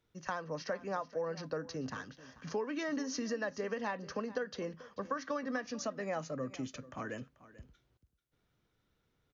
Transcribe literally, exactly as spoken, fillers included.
times while striking out four hundred thirteen times. Before we get into the season that David had in twenty thirteen, we're first going to mention something else that Ortiz took part in.